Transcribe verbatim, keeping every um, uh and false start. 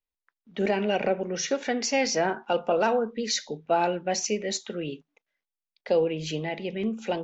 Durant la Revolució Francesa el palau episcopal va ser destruït, que originàriament flancejava la plaça.